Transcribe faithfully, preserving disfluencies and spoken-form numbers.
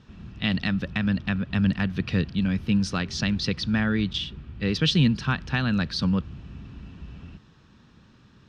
and am, am, an, am, am an advocate, you know, things like same-sex marriage, especially in Tha Thailand, like somot